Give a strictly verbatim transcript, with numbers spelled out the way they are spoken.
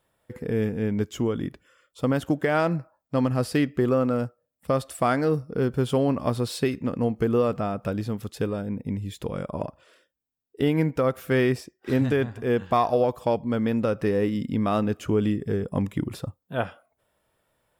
øh, naturligt. Så man skulle gerne, når man har set billederne, først fanget øh, personen, og så set no- nogle billeder, der, der ligesom fortæller en, en historie. Og ingen dogface, intet øh, bare overkrop, medmindre det er i, i meget naturlige øh, omgivelser. Ja.